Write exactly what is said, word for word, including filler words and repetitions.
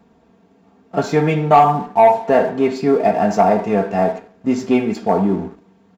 Assuming none of that gives you an anxiety attack, this game is for you.